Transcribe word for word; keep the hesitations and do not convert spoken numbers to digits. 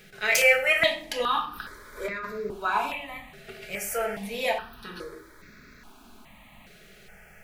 A Ewin Clock, Ewu Waila, Eson Via.